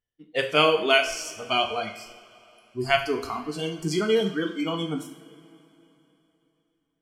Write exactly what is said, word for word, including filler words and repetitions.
it felt less about like we have to accomplish anything because you don't even really, you don't even